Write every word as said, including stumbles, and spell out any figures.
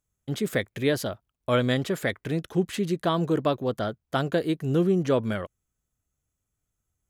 तांची फॅक्टरी आसा, अळम्यांच्या फॅक्टरींत खुबशीं जीं काम करपाक वतात, तांकां एक नवीन जॉब मेळ्ळो.